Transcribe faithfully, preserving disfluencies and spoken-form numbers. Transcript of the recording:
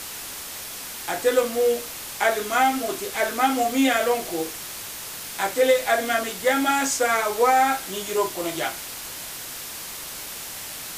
atelo mu alimamu ti alimamu mi alonko atele alimami jama sawa ni Europe kono jam